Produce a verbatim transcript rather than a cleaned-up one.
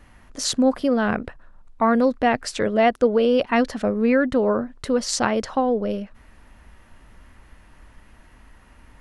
The smoky lamp. Arnold Baxter led the way out of a rear door to a side hallway.